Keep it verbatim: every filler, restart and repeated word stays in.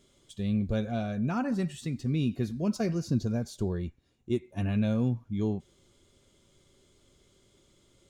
interesting, but uh, not as interesting to me because once I listened to that story, it and I know you'll